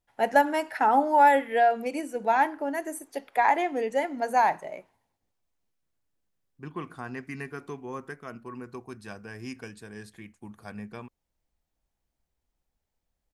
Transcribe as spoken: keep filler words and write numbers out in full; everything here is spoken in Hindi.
मतलब मैं खाऊं और अ, मेरी जुबान को ना जैसे चटकारे मिल जाए, मजा आ जाए। बिल्कुल, खाने पीने का तो बहुत है, कानपुर में तो कुछ ज्यादा ही कल्चर है स्ट्रीट फूड खाने का।